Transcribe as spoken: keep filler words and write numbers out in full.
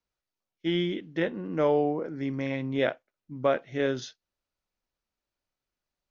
He didn't know the man yet, but his